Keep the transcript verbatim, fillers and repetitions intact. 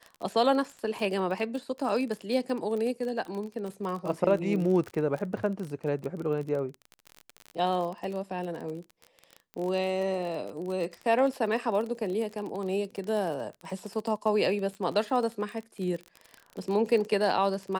أصالة نفس الحاجة، ما باحبش صوتها أوي، بس ليها كام أغنية كده لأ ممكن أسمعهم أصالة دي حلوين. mood كده، باحب خانة الذكريات دي، باحب الأغنية دي أوي. آه، حلوة فعلًا أوي. و وكارول سماحة برضه كان ليها كام أغنية كده باحس صوتها قوي أوي، بس ما أقدرش أقعد أسمعها كتير، بس ممكن كده أقعد أسمعها